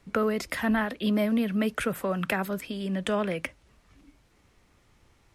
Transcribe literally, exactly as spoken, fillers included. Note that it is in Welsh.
Bywyd cynnar i mewn i'r meicroffon gafodd hi i Nadolig.